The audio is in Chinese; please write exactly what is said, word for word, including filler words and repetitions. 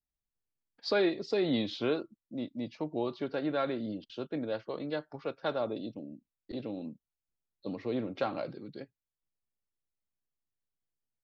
所以，所以饮食，你你出国就在意大利，饮食对你来说应该不是太大的一种一种怎么说一种障碍，对不对？